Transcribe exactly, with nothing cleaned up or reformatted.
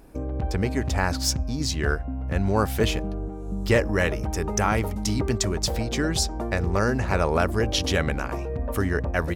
to make your tasks easier and more efficient. Get ready to dive deep into its features and learn how to leverage Gemini for your everyday